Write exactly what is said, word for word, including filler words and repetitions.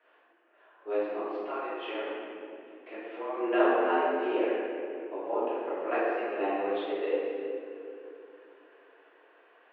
who has not started German can form no idea of what a perplexing language it is.